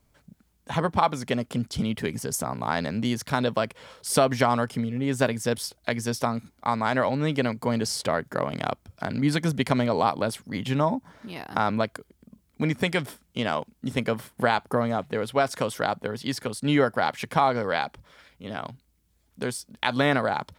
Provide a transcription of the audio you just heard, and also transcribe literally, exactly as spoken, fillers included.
hyperpop is going to continue to exist online, and these kind of like subgenre communities that exist exist on online are only gonna going to start growing up, and music is becoming a lot less regional. Yeah. Um, like when you think of you know you think of rap growing up, there was West Coast rap, there was East Coast, New York rap, Chicago rap, you know, there's Atlanta rap.